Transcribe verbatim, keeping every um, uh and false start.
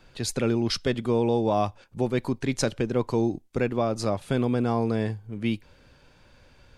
Te strelil už päť gólov a vo veku tridsaťpäť rokov predvádza fenomenálne výkony.